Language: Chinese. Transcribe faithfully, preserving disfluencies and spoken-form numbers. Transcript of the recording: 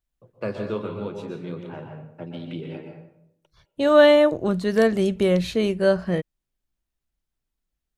但是都很默契的没有谈谈离别。因为我觉得离别是一个很